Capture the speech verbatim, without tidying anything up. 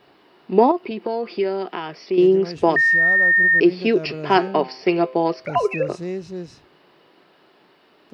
More people here are seeing sports, a huge part of Singapore's culture.